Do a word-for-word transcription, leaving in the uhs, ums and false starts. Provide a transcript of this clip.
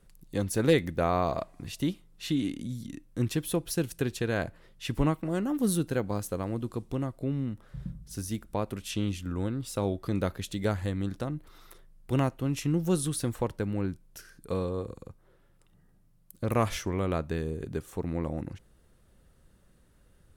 Eu înțeleg, dar știi? Și încep să observ trecerea aia. Și până acum eu n-am văzut treaba asta, la modul că până acum, să zic patru cinci luni sau când a câștigat Hamilton, până atunci nu văzusem foarte mult uh, rush-ul ăla de, de Formula unu.